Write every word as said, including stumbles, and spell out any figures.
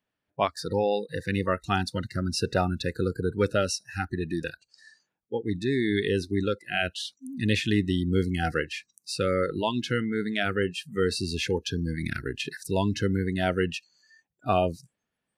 box at all. If any of our clients want to come and sit down and take a look at it with us, happy to do that. What we do is we look at initially the moving average. So long-term moving average versus a short-term moving average. If the long-term moving average of